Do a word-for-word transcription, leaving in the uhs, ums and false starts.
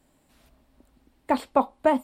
Gall bopeth